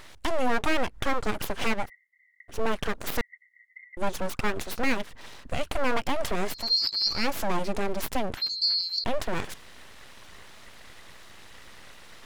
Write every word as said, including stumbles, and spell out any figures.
In the organic complex of habits make up the individual's conscious life, the economic interest is isolated and distinct interest.